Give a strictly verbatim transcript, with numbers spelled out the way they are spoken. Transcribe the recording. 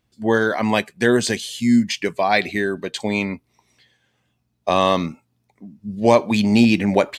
where I'm like, there is a huge divide here between um, what we need and what